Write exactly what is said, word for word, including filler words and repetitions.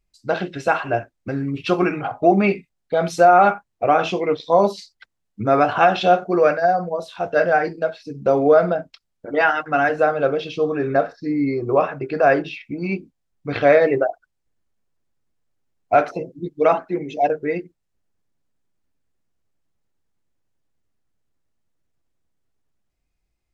داخل في سحله من الشغل الحكومي كام ساعه، رايح الشغل الخاص، ما بلحقش اكل وانام واصحى تاني اعيد نفس الدوامه. طب يا عم انا عايز اعمل يا باشا شغل لنفسي لوحدي كده اعيش فيه بخيالي بقى، اكسب فلوس براحتي ومش عارف ايه.